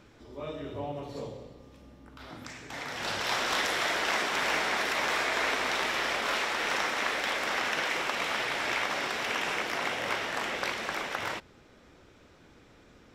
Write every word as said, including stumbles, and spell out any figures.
Love you with all my soul.